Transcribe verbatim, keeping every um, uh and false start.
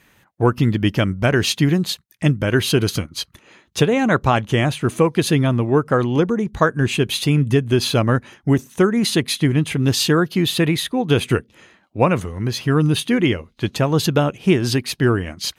working to become better students and better citizens. Today on our podcast, we're focusing on the work our Liberty Partnerships team did this summer with thirty-six students from the Syracuse City School District, one of whom is here in the studio to tell us about his experience.